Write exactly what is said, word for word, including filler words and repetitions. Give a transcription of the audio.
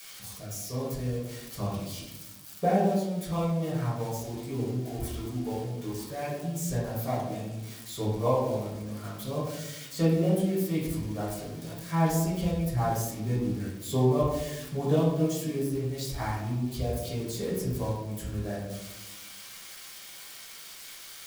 مختصات تاریخی. بعد از اون تایم هواخوری و اون گفتگو با اون دختر، این سه نفر یعنی سهراب، آمین و حمزه شدیداً توی فکر فرو رفته بودن. هر سه کمی ترسیده بودن. سهراب مدام داشت توی ذهنش تحلیل کرد که چه اتفاق میتونه در